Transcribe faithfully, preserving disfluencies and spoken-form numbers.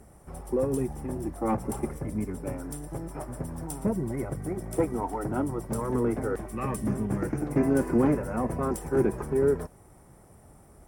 slowly tuned across the sixty meter band. Suddenly, a faint signal where none was normally heard. Loud middle A few minutes wait, and Alphonse heard a clear